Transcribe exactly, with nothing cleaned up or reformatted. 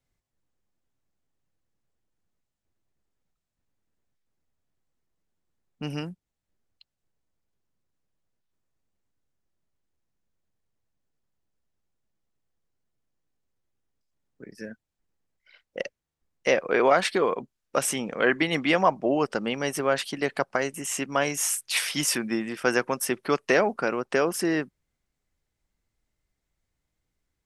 Uhum. Pois é. É, eu acho que, eu- assim, o Airbnb é uma boa também, mas eu acho que ele é capaz de ser mais difícil de, de fazer acontecer. Porque hotel, cara, hotel você.